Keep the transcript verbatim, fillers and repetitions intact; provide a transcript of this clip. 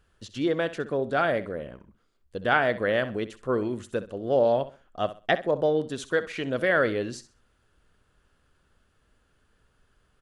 geometrical diagram, the diagram which proves that the law of equable description of areas